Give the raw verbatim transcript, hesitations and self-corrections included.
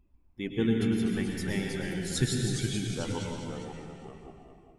The ability to maintain a consistent heat level